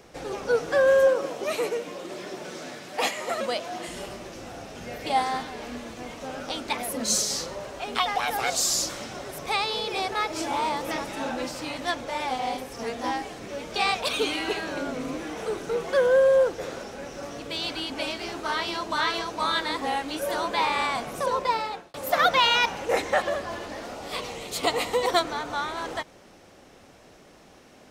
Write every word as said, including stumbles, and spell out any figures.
Ooh, ooh, ooh. Wait. Yeah. Ain't that some shh? Ain't that some shh? It's pain in my chest. Not to wish you the best. With a forget you. Ooh, ooh, ooh. You baby, baby, why you, why you wanna hurt me so bad? So bad. So bad. My mama.